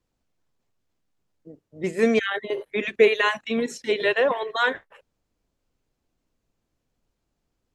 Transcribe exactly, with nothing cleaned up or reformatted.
Bizim yani gülüp eğlendiğimiz şeylere onlar